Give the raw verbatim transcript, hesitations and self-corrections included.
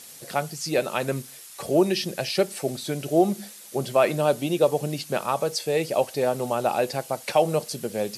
erkrankte sie an einem chronischen Erschöpfungssyndrom und war innerhalb weniger Wochen nicht mehr arbeitsfähig. Auch der normale Alltag war kaum noch zu bewältigen.